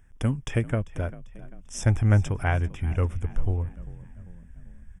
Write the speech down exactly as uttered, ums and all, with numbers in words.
Don't take up that sentimental attitude over the poor.